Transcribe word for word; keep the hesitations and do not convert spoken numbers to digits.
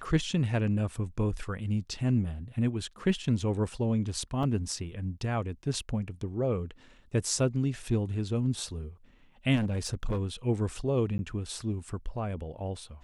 Christian had enough of both for any ten men, and it was Christian's overflowing despondency and doubt at this point of the road that suddenly filled his own slough, and, I suppose, overflowed into a slough for Pliable also.